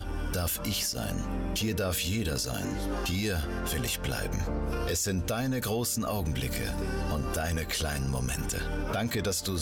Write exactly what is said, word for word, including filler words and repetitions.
darf ich sein. Hier darf jeder sein. Hier will ich bleiben. Es sind deine großen Augenblicke und deine kleinen Momente. Danke, dass du